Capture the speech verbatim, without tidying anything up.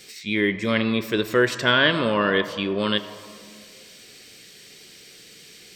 If you're joining me for the first time, or if you want to